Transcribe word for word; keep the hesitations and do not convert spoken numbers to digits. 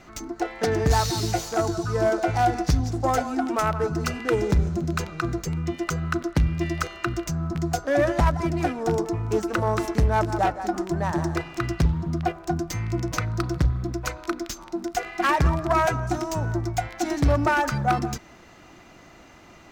Love is so pure and true for you, my baby. Loving you is the most thing I've got to do now. I don't want to change my mind from you.